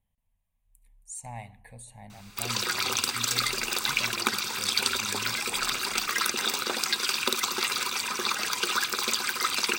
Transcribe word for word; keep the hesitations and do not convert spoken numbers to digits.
Sine, cosine, and tangent.